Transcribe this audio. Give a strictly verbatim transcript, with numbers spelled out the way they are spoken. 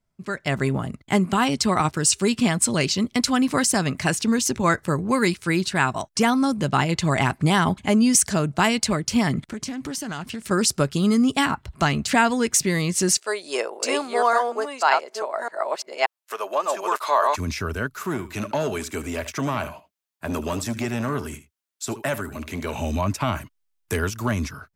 for everyone. And Viator offers free cancellation and twenty-four seven customer support for worry-free travel. Download the Viator app now and use code Viator ten for ten percent off your first booking in the app. Find travel experiences for you. Do more with Viator. For the ones who work hard to ensure their crew can always go the extra mile, and the ones who get in early so everyone can go home on time, there's Grainger,